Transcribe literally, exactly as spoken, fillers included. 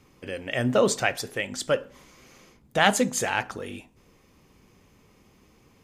and, and those types of things. But that's exactly